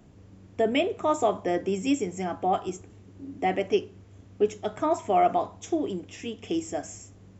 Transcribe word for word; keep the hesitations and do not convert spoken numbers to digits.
The main cause of the disease in Singapore is diabetes, which accounts for about two in three cases